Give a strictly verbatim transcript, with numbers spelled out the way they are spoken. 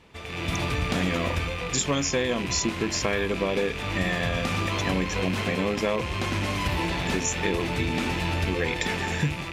And, you know, just want to say I'm super excited about it, and I can't wait till one point oh is out, because it'll be great.